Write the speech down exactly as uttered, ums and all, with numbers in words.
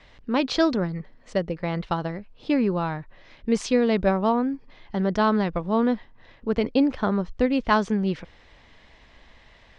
"My children," said the grandfather, "here you are, Monsieur le Baron and Madame la Baronne, with an income of thirty thousand livres."